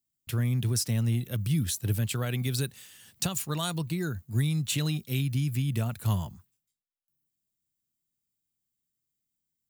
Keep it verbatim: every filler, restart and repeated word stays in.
Trained to withstand the abuse that adventure riding gives it. Tough, reliable gear. green chili A D V dot com.